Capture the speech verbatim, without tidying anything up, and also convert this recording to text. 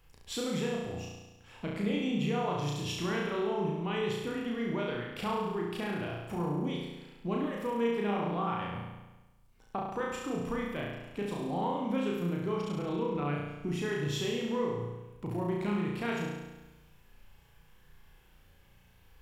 Some examples. A Canadian geologist is stranded alone in minus thirty degree weather in Calgary, Canada for a week, wondering if he'll make it out alive. A prep school prefect gets a long visit from the ghost of an alumni who shared the same room before becoming a casualty